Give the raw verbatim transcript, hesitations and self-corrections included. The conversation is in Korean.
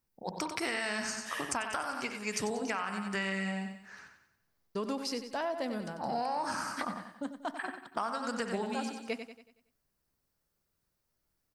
어떻게, 그거 잘 따는 게 그게 좋은 게 아닌데. 너도 혹시 따야 되면 나한테 얘기해. 어, 나는 근데 내가 몸이 따줄게.